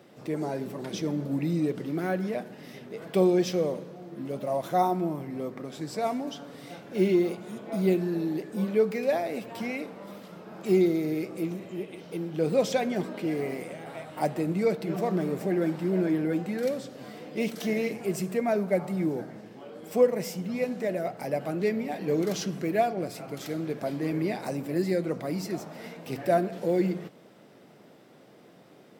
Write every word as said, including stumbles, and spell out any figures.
Tema de información gurí de primaria, todo eso lo trabajamos, lo procesamos, eh, y, el, y lo que da es que eh, en, en los dos años que atendió este informe, que fue el veintiuno y el veintidós, es que el sistema educativo fue resiliente a la, a la pandemia, logró superar la situación de pandemia, a diferencia de otros países que están hoy